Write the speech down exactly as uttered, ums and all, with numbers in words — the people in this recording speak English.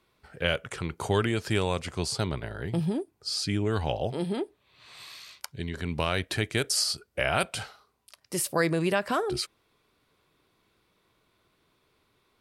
at Concordia Theological Seminary, mm-hmm. Sealer Hall. Mm-hmm. And you can buy tickets at dysphoria movie dot com. Dys-